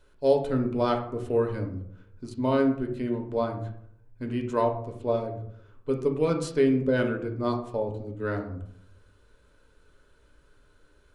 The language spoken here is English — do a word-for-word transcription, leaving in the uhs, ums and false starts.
All turned black before him. His mind became a blank, and he dropped the flag, but the blood-stained banner did not fall to the ground.